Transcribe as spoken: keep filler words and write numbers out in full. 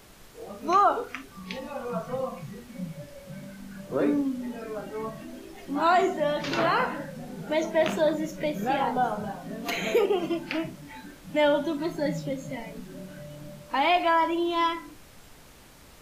Bu. Oi? Nós aqui, mas pessoas especiais. Não, outras pessoas especiais. Aê, galerinha!